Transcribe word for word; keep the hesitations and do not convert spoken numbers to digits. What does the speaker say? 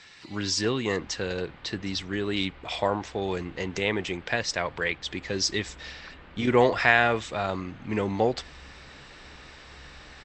resilient to to these really harmful and, and damaging pest outbreaks, because if you don't have um, you know multiple